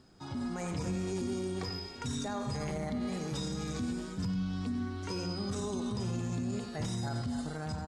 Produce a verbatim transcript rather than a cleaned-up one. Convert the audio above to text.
ไม่มีเจ้าแก่นี่ทิ้งลูกนี้ไปกับใคร